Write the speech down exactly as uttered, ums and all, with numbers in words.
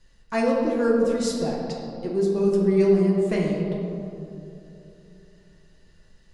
I looked at her with respect. It was both real and feigned.